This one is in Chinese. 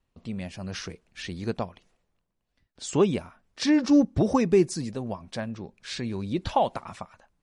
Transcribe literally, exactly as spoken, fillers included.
地面上的水是一个道理。所以啊，蜘蛛不会被自己的网粘住，是有一套打法的。